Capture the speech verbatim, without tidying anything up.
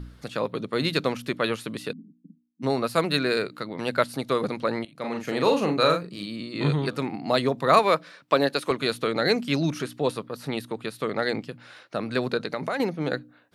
сначала предупредить о том, что ты пойдешь собеседовать. Ну, на самом деле, как бы, мне кажется, никто в этом плане никому ничего не должен, да, и угу. это мое право понять, насколько я стою на рынке, и лучший способ оценить, сколько я стою на рынке, там, для вот этой компании, например,